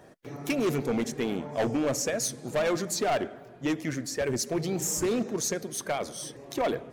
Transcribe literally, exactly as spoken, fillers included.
Quem eventualmente tem algum acesso vai ao judiciário. E aí o que o judiciário responde em cem por cento dos casos? Que olha,